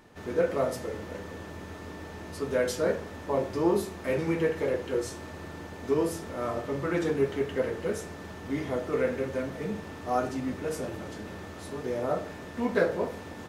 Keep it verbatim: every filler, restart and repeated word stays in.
with a transparent background. So that's why for those animated characters, those uh, computer generated characters, we have to render them in R G B plus alpha channel. So there are two type of